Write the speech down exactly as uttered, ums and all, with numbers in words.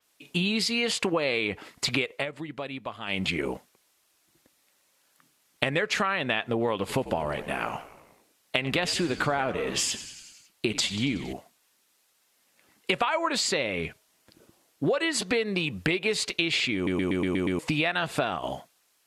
easiest way to get everybody behind you. And they're trying that in the world of football right now. And guess who the crowd is? It's you. If I were to say, what has been the biggest issue with the N F L